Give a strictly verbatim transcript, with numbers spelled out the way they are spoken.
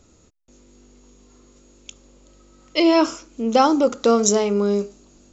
эх дал бы кто взаймы